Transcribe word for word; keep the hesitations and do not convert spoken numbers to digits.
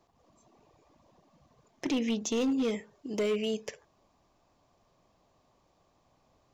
привидение давид